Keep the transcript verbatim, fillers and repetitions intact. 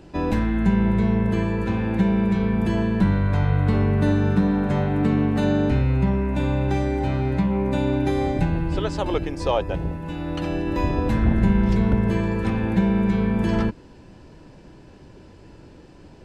So let's have a look inside then.